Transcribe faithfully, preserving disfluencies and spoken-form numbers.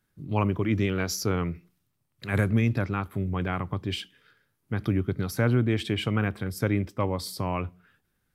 valamikor idén lesz eredmény, tehát látunk majd árakat is, meg tudjuk kötni a szerződést, és a menetrend szerint tavasszal